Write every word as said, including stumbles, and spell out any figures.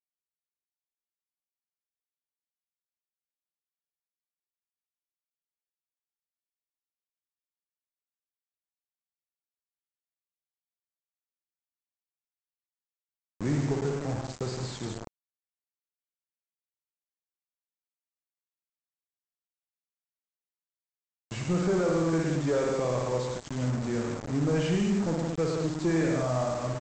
Oui, complètement, ça c'est sûr. Je me fais l'avocat du diable par rapport à ce que tu viens de dire. Imagine quand tu fasses goûter un